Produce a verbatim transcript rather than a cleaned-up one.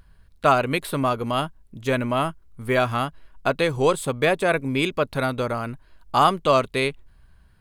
ਧਾਰਮਿਕ ਸਮਾਗਮਾਂ, ਜਨਮਾਂ, ਵਿਆਹਾਂ ਅਤੇ ਹੋਰ ਸੱਭਿਆਚਾਰਕ ਮੀਲ ਪੱਥਰਾਂ ਦੌਰਾਨ ਆਮ ਤੌਰ 'ਤੇ